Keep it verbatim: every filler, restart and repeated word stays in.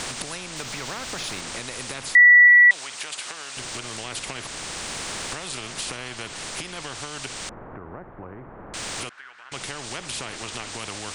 blame the bureaucracy, and, and that's... We just heard within the last twenty president say that he never heard directly that the Obamacare website was not going to work.